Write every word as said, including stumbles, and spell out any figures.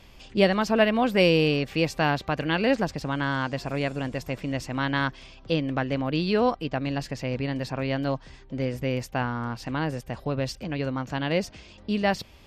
Y además hablaremos de fiestas patronales, las que se van a desarrollar durante este fin de semana en Valdemorillo y también las que se vienen desarrollando desde esta semana, desde este jueves en Hoyo de Manzanares, y las